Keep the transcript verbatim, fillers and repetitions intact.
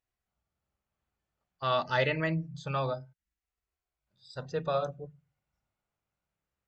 Iron man सुना होगा। सबसे पावरफुल।